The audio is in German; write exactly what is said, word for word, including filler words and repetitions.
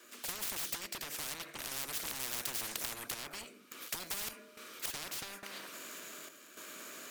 fünf Städte der Vereinigten Arabischen Emirate sind Abu Dhabi, Dubai, Sharjah,